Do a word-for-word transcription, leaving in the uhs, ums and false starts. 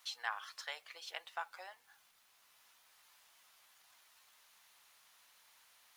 nachträglich entwackeln?